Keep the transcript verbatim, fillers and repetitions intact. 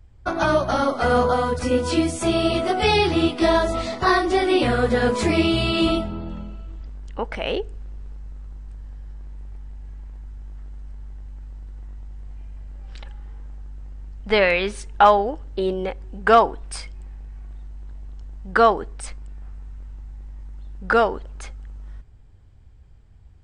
Oh, oh, oh, oh, did you see the billy goat under the old oak tree? Okay. There is O in goat. Goat. Goat.